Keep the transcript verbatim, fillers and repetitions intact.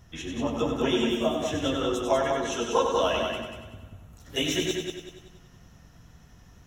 If you want the wave function of those particles should look like, they should